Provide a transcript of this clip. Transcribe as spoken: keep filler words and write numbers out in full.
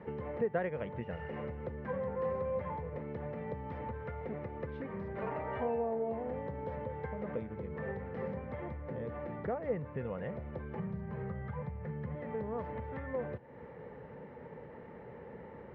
って誰かが言ってるじゃない。こっち側はなんかいるね。えー、岩塩っていうのはね、成分は普通の